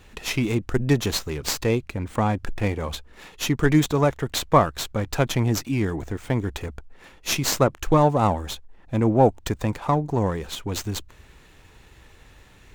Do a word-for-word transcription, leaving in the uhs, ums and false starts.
She ate prodigiously of steak and fried potatoes. She produced electric sparks by touching his ear with her fingertip. She slept twelve hours and awoke to think how glorious was this